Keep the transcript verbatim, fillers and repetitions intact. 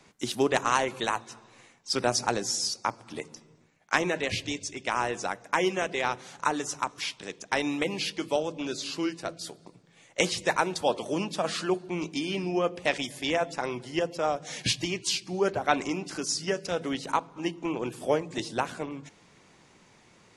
Ich wurde aalglatt, sodass alles abglitt. Einer, der stets egal sagt, einer, der alles abstritt, ein menschgewordenes Schulterzucken. Echte Antwort runterschlucken, eh nur peripher tangierter, stets stur daran interessierter, durch Abnicken und freundlich Lachen.